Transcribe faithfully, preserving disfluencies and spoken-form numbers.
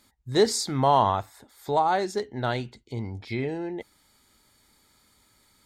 This moth flies at night in June.